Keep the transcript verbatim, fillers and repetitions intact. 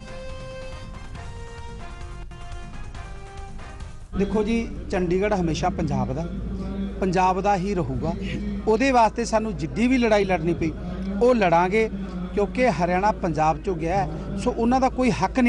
देखो जी, चंडीगढ़ हमेशा पंजाब दा पंजाब दा ही रहूगा। उहदे वास्ते सानू जिड्डी भी लड़ाई लड़नी पई वो लड़ांगे, क्योंकि हरियाणा पंजाब चो गया, सो उन्हां दा कोई हक नहीं।